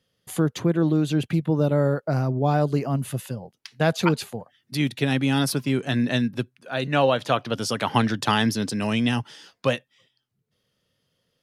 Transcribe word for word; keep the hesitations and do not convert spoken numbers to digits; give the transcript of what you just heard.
for Twitter losers, people that are uh, wildly unfulfilled. That's who it's for. Dude, can I be honest with you? And and the I know I've talked about this like a hundred times and it's annoying now, but